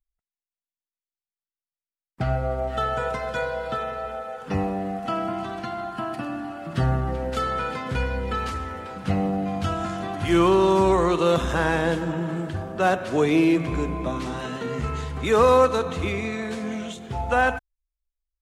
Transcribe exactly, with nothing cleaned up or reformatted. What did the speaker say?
You're the hand that waved goodbye. You're the tears that